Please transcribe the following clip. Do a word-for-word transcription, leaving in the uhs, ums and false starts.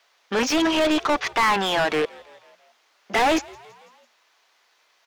無人ヘリコプターによる大